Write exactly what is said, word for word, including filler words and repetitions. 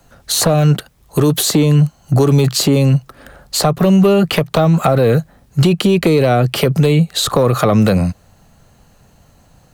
सन्त, रूप सिंह, गुरमीत सिंह साफ्रोमबो खेबथाम आरो डिकी कैरआ खेबनै स्कर खालामदों।